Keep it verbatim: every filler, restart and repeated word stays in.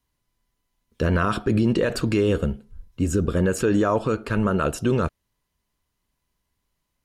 Danach beginnt er zu gären. Diese Brennnesseljauche kann man als Dünger